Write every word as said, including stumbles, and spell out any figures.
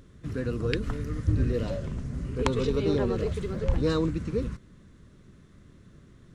pedal गयो त्यो लिएर आयो पेडल गरेको त यहाँ उन बित्तिकै